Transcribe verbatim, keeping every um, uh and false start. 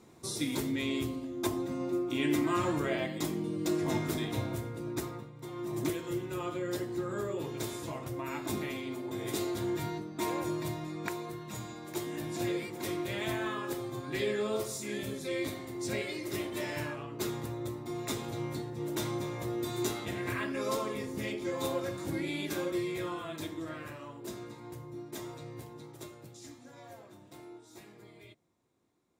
See me in my ragged company with another girl to fuck my pain away. Take me down, little Susie, take me down. And I know you think you're the queen of the underground.